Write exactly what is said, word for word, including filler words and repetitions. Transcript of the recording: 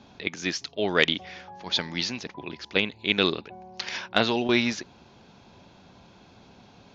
exist already for some reasons that we'll explain in a little bit. As always,